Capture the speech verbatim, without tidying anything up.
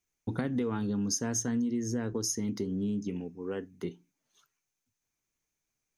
Mukadde wange musaasaanyirizaako ssente nnyingi mu bulwadde.